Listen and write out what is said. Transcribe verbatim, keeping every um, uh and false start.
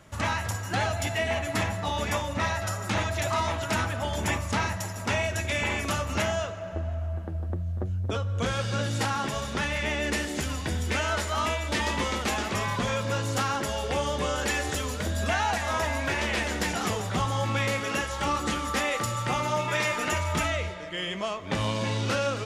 Game of love.